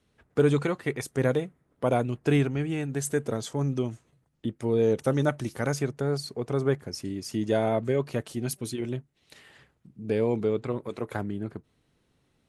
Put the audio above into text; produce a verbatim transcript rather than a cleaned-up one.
Pero yo creo que esperaré para nutrirme bien de este trasfondo y poder también aplicar a ciertas otras becas. Y si ya veo que aquí no es posible, veo, veo otro, otro camino que...